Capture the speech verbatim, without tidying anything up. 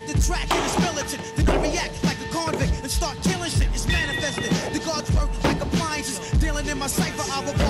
The track and it's militant, then I react like a convict and start killing shit. It's manifested. The guards work like appliances, dealing in my cipher. I